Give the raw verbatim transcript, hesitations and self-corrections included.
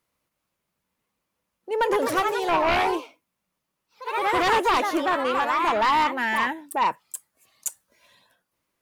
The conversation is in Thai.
นี่มันถึงขั้นนี้เลยถ้าจ๋าคิดแบบนี้มาตั้งแต่แรกนะแบบ